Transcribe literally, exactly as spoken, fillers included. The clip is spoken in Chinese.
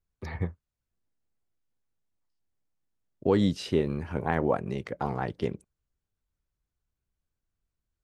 我以前很爱玩那个 online game。